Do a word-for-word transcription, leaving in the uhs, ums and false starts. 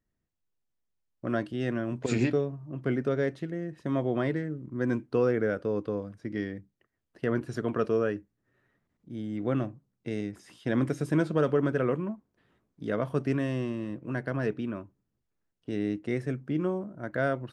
Bueno, aquí en un Sí, sí. pueblito, un pueblito acá de Chile, se llama Pomaire, venden todo de greda, todo, todo. Así que generalmente se compra todo de ahí. Y bueno, eh, generalmente se hacen eso para poder meter al horno. Y abajo tiene una cama de pino. ¿Qué, qué es el pino? Acá, por